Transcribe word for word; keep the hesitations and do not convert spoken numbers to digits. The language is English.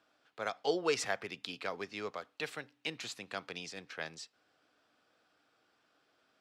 but are always happy to geek out with you about different interesting companies and trends.